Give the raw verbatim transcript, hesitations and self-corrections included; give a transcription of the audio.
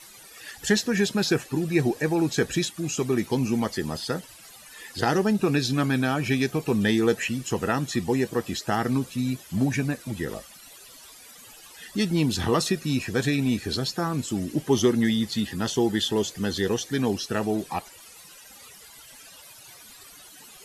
Přestože jsme se v průběhu evoluce přizpůsobili konzumaci masa, zároveň to neznamená, že je to to nejlepší, co v rámci boje proti stárnutí můžeme udělat. Jedním z hlasitých veřejných zastánců upozorňujících na souvislost mezi rostlinnou stravou a